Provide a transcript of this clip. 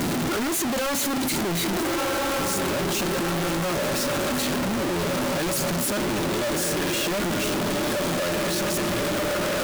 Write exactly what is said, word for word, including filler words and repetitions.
Она собиралась выпить кофе. Значит, она дождалась. Почему? Она специально была совершенно, чтобы компания